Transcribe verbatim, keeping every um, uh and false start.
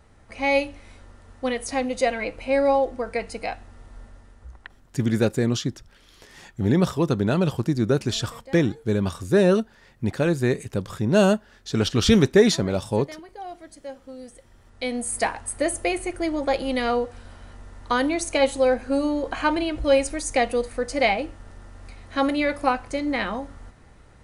Okay? When it's time to generate payroll, we're good to go. ציוויליזציה אנושית. במילים אחרות, הבינה המלאכותית יודעת לשכפל ולמחזר, נקרא לזה את הבחינה של ה-שלושים ותשע מלאכות. In stats. This basically will let you know on your scheduler who, how many employees were scheduled for today, how many are clocked in now,